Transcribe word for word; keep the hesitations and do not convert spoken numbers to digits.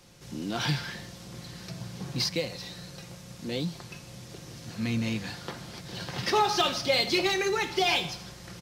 No. You scared? Me? Me neither. Of course I'm scared! You hear me? We're dead!